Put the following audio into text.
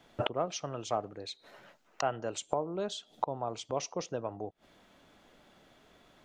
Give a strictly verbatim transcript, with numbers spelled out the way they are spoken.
natural són els arbres, tant dels pobles com als boscos de bambú.